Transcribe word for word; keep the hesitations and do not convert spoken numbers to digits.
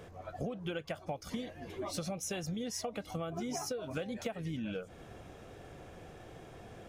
Route de la Carpenterie, soixante-seize mille cent quatre-vingt-dix Valliquerville